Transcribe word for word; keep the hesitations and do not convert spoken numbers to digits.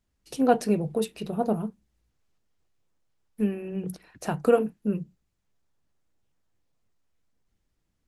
치킨 같은 게 먹고 싶기도 하더라. 음, 자, 그럼, 음,